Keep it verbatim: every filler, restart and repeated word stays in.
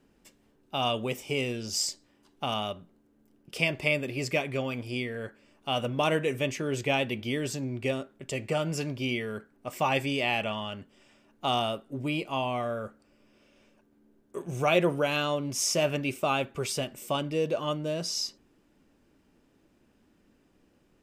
uh, with his uh, campaign that he's got going here. Uh, the Modern Adventurer's Guide to Gears and Gun- to Guns and Gear, a five E add-on. Uh, we are right around seventy-five percent funded on this.